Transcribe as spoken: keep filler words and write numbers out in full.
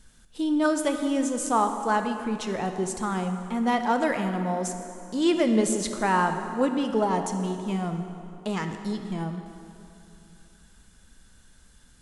He knows that he is a soft, flabby creature at this time, and that other animals, even Missus Crab, would be glad to meet him and eat him.